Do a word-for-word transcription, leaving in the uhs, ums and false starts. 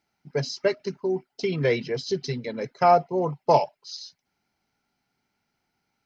bespectacled teenager sitting in a cardboard box.